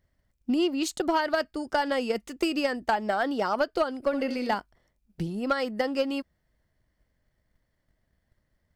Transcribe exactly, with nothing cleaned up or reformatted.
ನೀವ್ ಇಷ್ಟ್ ಭಾರವಾದ್ ತೂಕನ ಎತ್ತುತ್ತೀರಿ ಅಂತ ನಾನ್ ಯಾವತ್ತೂ ಅನ್ಕೊಂಡಿರ್ಲಿಲ್ಲ. ಭೀಮ ಇದ್ದಂಗೆ ನೀವ್.